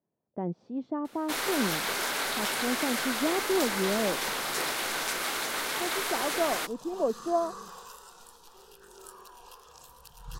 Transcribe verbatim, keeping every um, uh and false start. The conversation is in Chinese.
但西莎发现了，它冲上去压过油。那只小狗，你听我说。